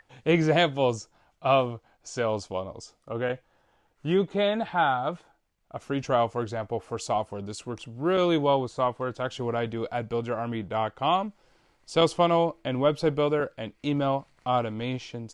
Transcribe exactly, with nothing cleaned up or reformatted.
examples of sales funnels, okay? You can have a free trial, for example, for software. This works really well with software. It's actually what I do at build your army dot com. Sales funnel and website builder and email automation